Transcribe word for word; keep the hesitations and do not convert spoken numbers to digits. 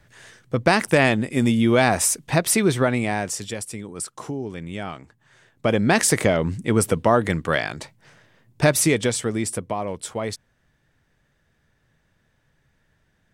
But back then, in the U S, Pepsi was running ads suggesting it was cool and young. But in Mexico, it was the bargain brand. Pepsi had just released a bottle twice.